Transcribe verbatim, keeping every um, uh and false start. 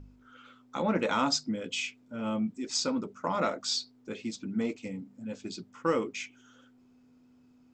I wanted to ask Mitch um, if some of the products that he's been making and if his approach